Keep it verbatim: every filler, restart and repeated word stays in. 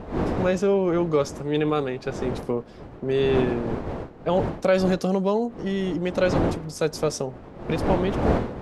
Mas eu, eu gosto minimamente, assim, tipo, me é um- traz um retorno bom e, e me traz algum tipo de satisfação. Principalmente